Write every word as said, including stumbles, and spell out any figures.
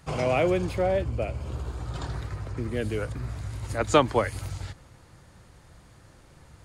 No, I wouldn't try it, but he's gonna do it at some point.